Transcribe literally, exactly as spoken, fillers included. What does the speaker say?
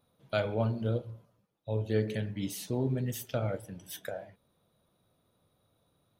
I wonder how there can be so many stars in the sky.